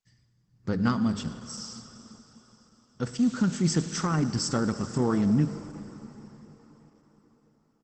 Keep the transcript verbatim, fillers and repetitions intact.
but not much else. A few countries have tried to start up a thorium nuclear